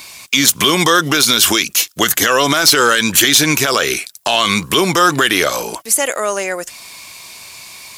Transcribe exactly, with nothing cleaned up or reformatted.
is Bloomberg Business Week with Carol Massar and Jason Kelly on Bloomberg Radio. We said earlier with